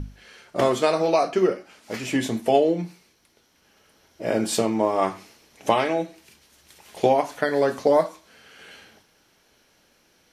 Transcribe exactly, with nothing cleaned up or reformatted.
Uh, there's not a whole lot to it. I just used some foam and some uh, vinyl cloth, kind of like cloth.